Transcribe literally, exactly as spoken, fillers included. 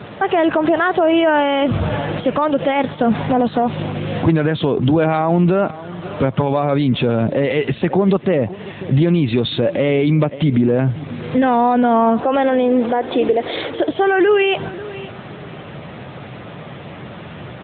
Ma che il campionato io è secondo, terzo, non lo so. Quindi adesso due round per provare a vincere. E, e secondo te Dionysios è imbattibile? No, no, come non è imbattibile? S- solo lui